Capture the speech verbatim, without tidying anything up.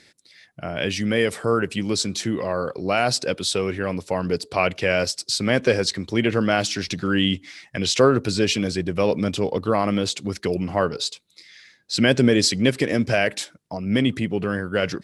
Uh, as you may have heard, if you listened to our last episode here on the Farm Bits podcast, Samantha has completed her master's degree and has started a position as a developmental agronomist with Golden Harvest. Samantha made a significant impact on many people during her graduate